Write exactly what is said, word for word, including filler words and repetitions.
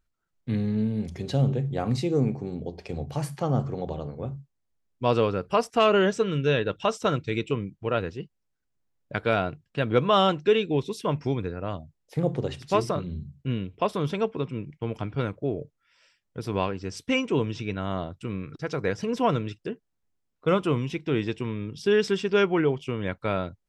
음, 괜찮은데? 양식은 그럼 어떻게 뭐 파스타나 그런 거 말하는 거야? 맞아, 맞아. 파스타를 했었는데 일단 파스타는 되게 좀 뭐라 해야 되지? 약간 그냥 면만 끓이고 소스만 부으면 되잖아. 생각보다 그래서 쉽지? 파스타, 음. 음, 파스타는 생각보다 좀 너무 간편했고 그래서 막 이제 스페인 쪽 음식이나 좀 살짝 내가 생소한 음식들 그런 좀 음식들 이제 좀 슬슬 시도해 보려고 좀 약간